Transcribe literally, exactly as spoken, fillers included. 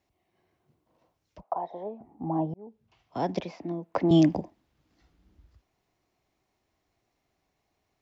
покажи мою адресную книгу